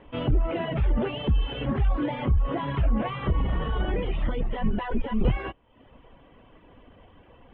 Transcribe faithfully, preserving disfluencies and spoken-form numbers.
About to